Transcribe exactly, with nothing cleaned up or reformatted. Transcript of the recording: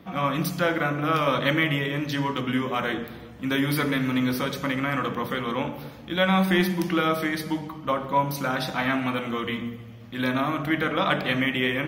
இன்ஸ்டாகிராம்ல எம்ஏடிஏஎன் ஜிஓடபிள்யூஆர்ஐ இந்த user name நீங்க சர்ச் பண்ணீங்கன்னா என்னோட ப்ரொஃபைல் வரும். இல்லைனா ஃபேஸ்புக்ல ஃபேஸ்புக் டாட் காம் ஸ்லாஷ் ஐ ஆம் மதன் கௌரி, இல்லைனா ட்விட்டர்ல அட் எம்ஏடிஏஎன்